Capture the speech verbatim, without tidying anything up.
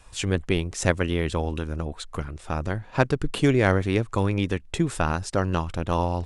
instrument being several years older than Oak's grandfather, had the peculiarity of going either too fast or not at all.